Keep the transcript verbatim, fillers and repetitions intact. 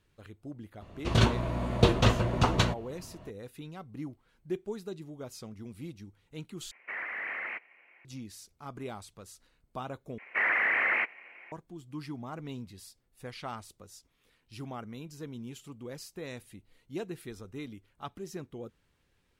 da República, a P G E, ao S T F em abril, depois da divulgação de um vídeo em que o diz, abre aspas, para com corpos do Gilmar Mendes, fecha aspas. Gilmar Mendes é ministro do S T F e a defesa dele apresentou a